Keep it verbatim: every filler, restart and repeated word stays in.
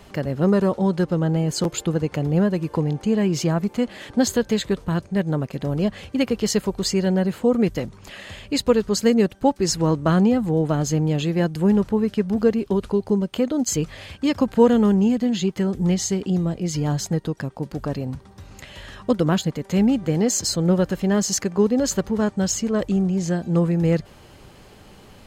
каде ВМРО Д П М Н соопштува дека нема да ги коментира изјавите на стратешкиот партнер на Македонија и дека ќе се фокусира на реформите. И според последниот попис во Албанија, во оваа земја живеат двојно повеќе бугари отколку македонци, иако порано ниеден жител не се има изјаснето како бугарин. Од домашните теми, денес со новата финансиска година стапуваат на сила и низа нови мерки.